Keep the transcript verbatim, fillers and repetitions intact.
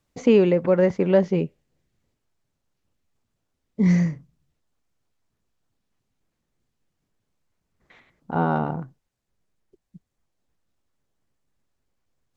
Flexible, por decirlo así. Ah,